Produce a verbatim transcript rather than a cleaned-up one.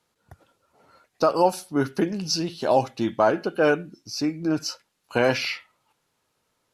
Darauf befinden sich auch die weiteren Singles "Fresh!